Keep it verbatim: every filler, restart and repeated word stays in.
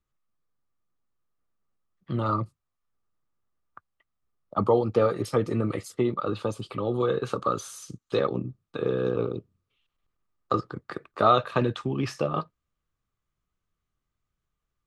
Na. Ja, Bro, und der ist halt in 'nem extrem also, ich weiß nicht genau, wo er ist, aber ist sehr un äh also, g g gar keine Touris da.